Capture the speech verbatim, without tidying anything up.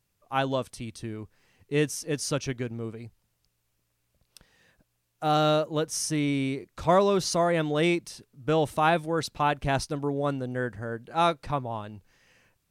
I love T two. It's it's such a good movie. Uh, let's see. Carlos, sorry I'm late. Bill, five worst podcast. Number one, The Nerd Herd. Oh, come on.